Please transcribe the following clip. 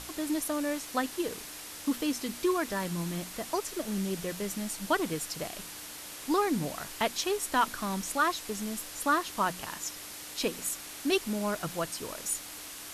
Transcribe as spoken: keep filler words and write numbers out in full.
business owners like you, who faced a do-or-die moment that ultimately made their business what it is today. Learn more at chase.com slash business slash podcast. Chase, make more of what's yours.